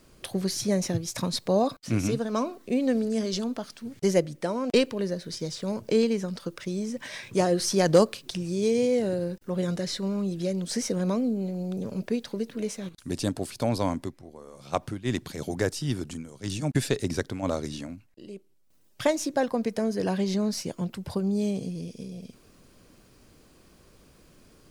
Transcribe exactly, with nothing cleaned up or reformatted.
trouve aussi un service transport. Mmh. C'est vraiment une mini-région partout, des habitants, et pour les associations et les entreprises. Il y a aussi ad hoc qui y est, euh, l'orientation, ils viennent aussi, c'est vraiment, une, on peut y trouver tous les services. Mais tiens, profitons-en un peu pour euh, rappeler les prérogatives d'une région. Que fait exactement la région ? Les principales compétences de la région, c'est en tout premier et, et